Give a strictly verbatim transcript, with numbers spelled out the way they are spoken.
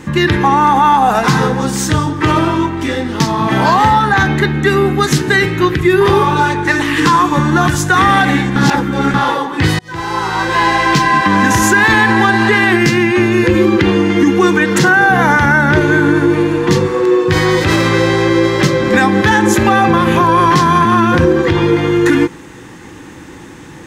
heart. I was so broken heart. All I could do was think of you and how our love started. You said one day you will return. Now that's why my heart